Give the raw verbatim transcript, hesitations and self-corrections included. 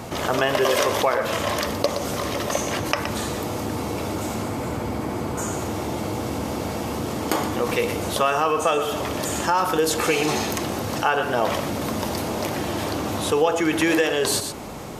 amended if required. Okay, so I have about half of this cream added now. So what you would do then is